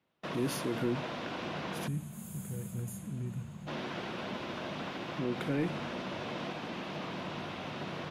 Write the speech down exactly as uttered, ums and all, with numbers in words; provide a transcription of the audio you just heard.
Yes, okay. See? Okay, let's lead. Okay.